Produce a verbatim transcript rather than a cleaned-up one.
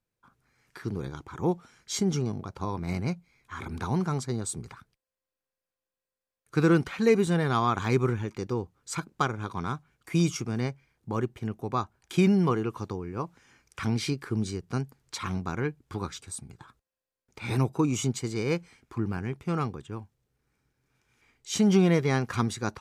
그 노래가 바로 신중현과 더 맨의 아름다운 강산이었습니다. 그들은 텔레비전에 나와 라이브를 할 때도 삭발을 하거나 귀 주변에 머리핀을 꼽아 긴 머리를 걷어올려 당시 금지했던 장발을 부각시켰습니다. 대놓고 유신체제에 불만을 표현한 거죠. 신중현에 대한 감시가